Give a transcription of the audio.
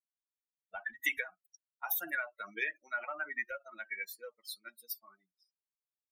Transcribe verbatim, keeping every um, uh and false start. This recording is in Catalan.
La crítica ha assenyalat també una gran habilitat en la creació de personatges femenins.